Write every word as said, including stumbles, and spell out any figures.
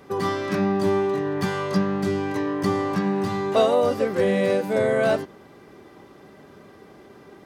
Oh, the river of